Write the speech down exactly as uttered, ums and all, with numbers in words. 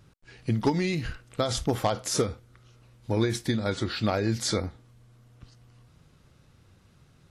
In Gummi lasst man fatze, man lässt ihn also schnalzen.